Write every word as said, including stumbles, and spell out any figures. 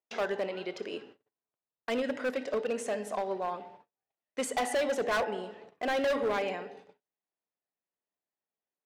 harder than it needed to be. I knew the perfect opening sentence all along. This essay was about me, and I know who I am.